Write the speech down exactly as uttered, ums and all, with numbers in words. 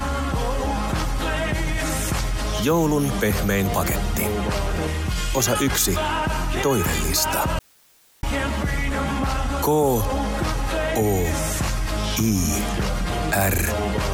Joulun pehmein paketti. Osa yksi. Toivellista. K O I R